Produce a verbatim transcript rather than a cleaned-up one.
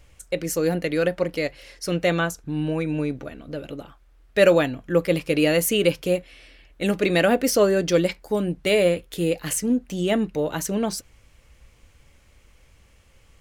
episodios anteriores porque son temas muy, muy buenos, de verdad. Pero bueno, lo que les quería decir es que en los primeros episodios yo les conté que hace un tiempo, hace unos